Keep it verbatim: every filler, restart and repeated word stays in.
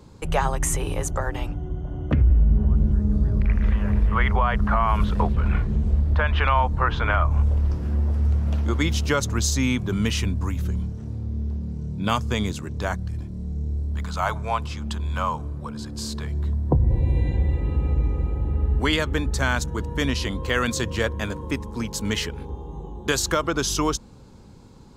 The galaxy is burning. Fleet-wide comms open. Attention all personnel. You have each just received a mission briefing. Nothing is redacted, because I want you to know what is at stake. We have been tasked with finishing Karen Sajet and the Fifth Fleet's mission. Discover the source